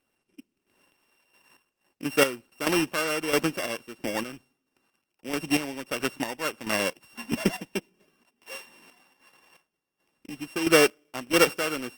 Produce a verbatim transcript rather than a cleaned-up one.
And so some of you probably already opened to Acts this morning. Once again, we're going to take a small break from Acts. You can see that I'm good at starting a